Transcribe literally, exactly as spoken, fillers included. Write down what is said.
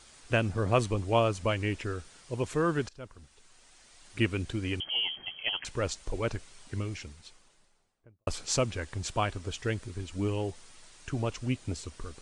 Then her husband was, by nature, of a fervid temperament, given to the expressed poetic emotions, and thus subject, in spite of the strength of his will, to much weakness of purpose.